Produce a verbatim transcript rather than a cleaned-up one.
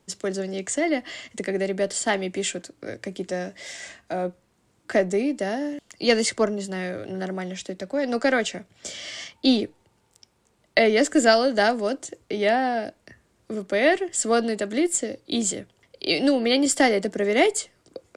Использование Excel — это когда ребята сами пишут какие-то э, коды, да. Я до сих пор не знаю нормально, что это такое. Ну, короче. И э, я сказала, да, вот, я вэ пэ эр, сводные таблицы, easy. И, ну, меня не стали это проверять,